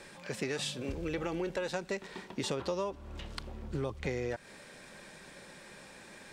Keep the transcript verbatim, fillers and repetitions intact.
Es decir, es un libro muy interesante y sobre todo lo que